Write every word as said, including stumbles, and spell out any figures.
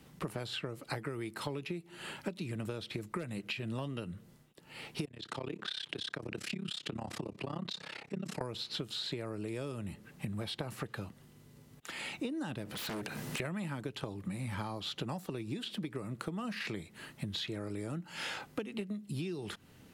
Professor of Agroecology at the University of Greenwich in London. He and his colleagues discovered a few Stenophila plants in the forests of Sierra Leone in West Africa. In that episode, Jeremy Hager told me how Stenophila used to be grown commercially in Sierra Leone, but it didn't yield